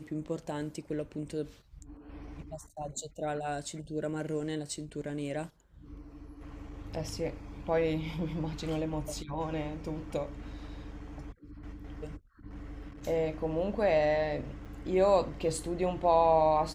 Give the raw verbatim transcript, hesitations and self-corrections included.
più importanti, quello appunto il passaggio tra la cintura marrone e la cintura nera. Eh sì, poi mi immagino l'emozione, tutto. E comunque io che studio un po' a